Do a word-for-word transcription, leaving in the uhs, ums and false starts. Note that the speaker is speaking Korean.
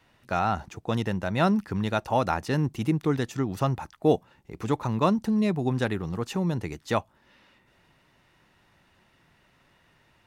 가 조건이 된다면 금리가 더 낮은 디딤돌 대출을 우선 받고 부족한 건 특례 보금자리론으로 채우면 되겠죠.